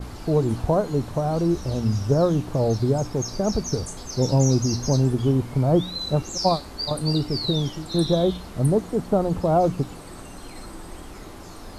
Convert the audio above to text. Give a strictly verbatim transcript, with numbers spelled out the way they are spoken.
forty, partly cloudy and very cold. The actual temperature will only be twenty degrees tonight. And for Martin Luther King Junior Day, a mix of sun and clouds.